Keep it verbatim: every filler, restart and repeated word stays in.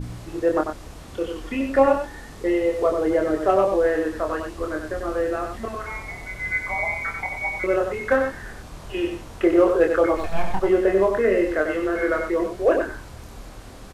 de mantenimiento de su finca. Eh, cuando ella no estaba, pues él estaba allí con el tema de la flora de la finca, y que yo, el conocimiento que yo tengo que, que había una relación buena.